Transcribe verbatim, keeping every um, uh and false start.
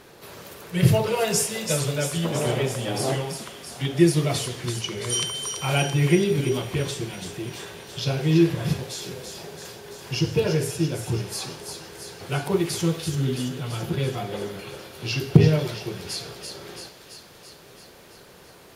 Mais il faudra ainsi, dans un abîme de résignation, de désolation culturelle, à la dérive de ma personnalité, j'arrive à fonction. Je perds ainsi la connexion. La connexion qui me lie à ma vraie valeur. Je perds la connexion.